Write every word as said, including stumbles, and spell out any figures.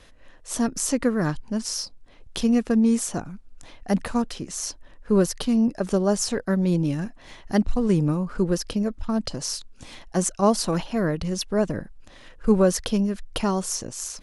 Sampsigeratnus, king of Emesa, and Cotys, who was king of the Lesser Armenia, and Polemo, who was king of Pontus, as also Herod his brother, who was king of Chalcis.